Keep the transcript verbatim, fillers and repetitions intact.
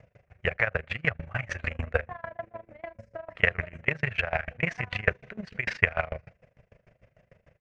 e a cada dia mais linda. Quero lhe desejar, nesse dia tão especial,